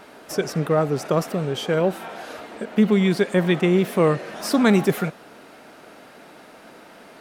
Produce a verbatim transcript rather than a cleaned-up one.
Sits and gathers dust on the shelf. People use it every day for so many different